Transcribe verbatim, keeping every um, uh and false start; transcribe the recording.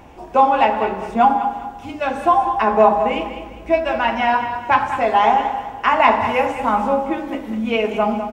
dont la pollution, qui ne sont abordées que de manière parcellaire, à la pièce, sans aucune liaison